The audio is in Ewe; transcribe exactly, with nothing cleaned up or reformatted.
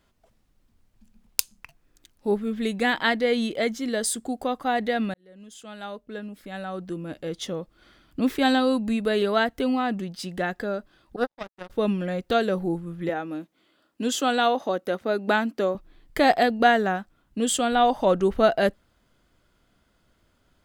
Hoʋiʋli gã aɖe yi edzi le suku kɔkɔ aɖe me le nusrɔ̃lawo kple nufialawo dome etsɔ. Nufialawo bui be yewoate ŋu aɖu dzi gake woxɔ teƒe mlɔetɔ le hoʋiʋlia me. Nusrɔ̃lawo xɔ teƒe gbãtɔ ke egbea la, nusrɔ̃lawo xɔ ɖoƒe et